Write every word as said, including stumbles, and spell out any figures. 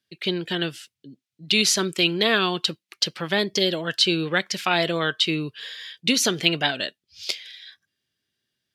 you can kind of do something now to, to prevent it or to rectify it or to do something about it.